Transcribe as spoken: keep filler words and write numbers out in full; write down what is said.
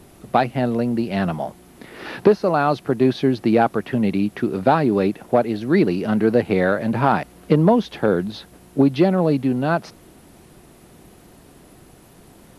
by handling the animal. This allows producers the opportunity to evaluate what is really under the hair and hide. In most herds, we generally do not